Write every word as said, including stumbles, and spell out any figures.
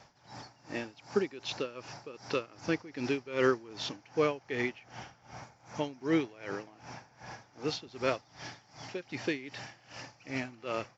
and it's pretty good stuff, but uh, I think we can do better with some twelve gauge homebrew ladder line. This is about fifty feet, and uh,